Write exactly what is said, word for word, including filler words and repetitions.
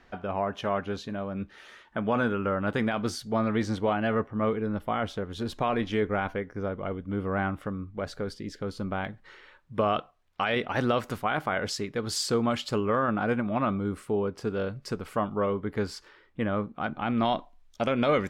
the hard charges, you know, and, and wanted to learn. I think that was one of the reasons why I never promoted in the fire service. It's partly geographic because I, I would move around from West Coast to East Coast and back. But I, I loved the firefighter seat. There was so much to learn. I didn't want to move forward to the to the front row because, you know, I, I'm not, I don't know everything.